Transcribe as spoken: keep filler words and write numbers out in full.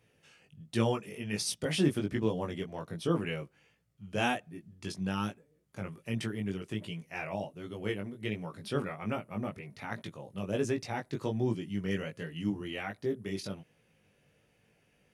don't, and especially for the people that want to get more conservative, that does not kind of enter into their thinking at all. They're going, wait, I'm getting more conservative. I'm not, I'm not being tactical. No, that is a tactical move that you made right there. You reacted based on